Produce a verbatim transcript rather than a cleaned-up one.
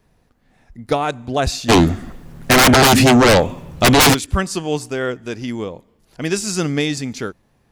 God bless you. And I believe he will. I believe there's principles there that he will. I mean, this is an amazing church.